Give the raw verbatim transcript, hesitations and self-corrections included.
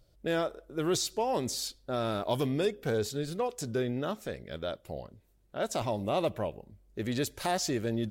Now, the response uh, of a meek person is not to do nothing at that point. That's a whole nother problem. If you're just passive and you